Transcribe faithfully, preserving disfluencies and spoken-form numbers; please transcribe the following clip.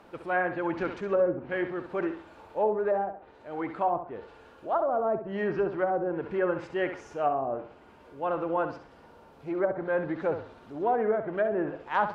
the flange, and we took two layers of paper, put it over that, and we caulked it. Why do I like to use this rather than the peel and sticks? Uh, one of the ones he recommended, because the one he recommended is